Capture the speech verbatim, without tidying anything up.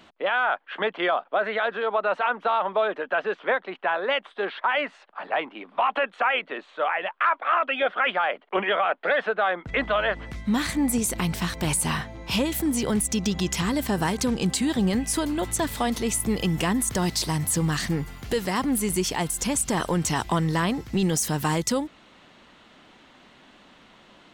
Ja, Schmidt hier. Was ich also über das Amt sagen wollte, das ist wirklich der letzte Scheiß. Allein die Wartezeit ist so eine abartige Frechheit. Und Ihre Adresse da im Internet? Machen Sie es einfach besser. Helfen Sie uns, die digitale Verwaltung in Thüringen zur nutzerfreundlichsten in ganz Deutschland zu machen. Bewerben Sie sich als Tester unter online Bindestrich verwaltung